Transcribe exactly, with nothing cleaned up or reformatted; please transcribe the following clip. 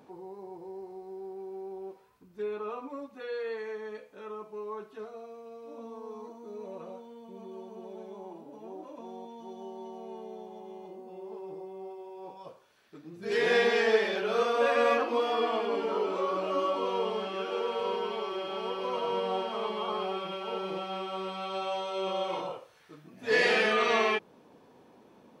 Deram de rapocha